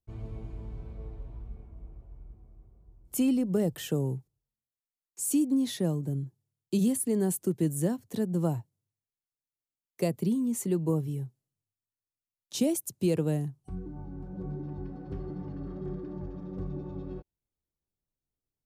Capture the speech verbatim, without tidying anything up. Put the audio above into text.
Тилли Бэкшоу. Сидни Шелдон. Если наступит завтра, два. Катрине с любовью. Часть первая.